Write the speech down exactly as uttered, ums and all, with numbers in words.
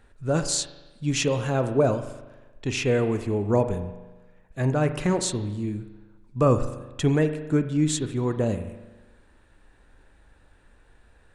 Thus you shall have wealth to share with your robin, and I counsel you both to make good use of your day.